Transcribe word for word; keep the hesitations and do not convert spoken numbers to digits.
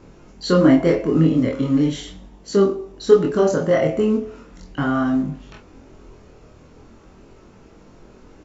So my dad put me in the English. So so because of that, I think um,